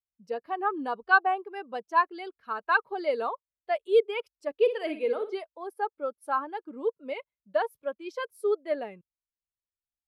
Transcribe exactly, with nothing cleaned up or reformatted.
जखन हम नबका बैंकमे बच्चाक लेल खाता खोललहुँ तँ ई देखि चकित रहि गेलहुँ जे ओ सब प्रोत्साहनक रूपमे दस प्रतिशत सूद देलनि।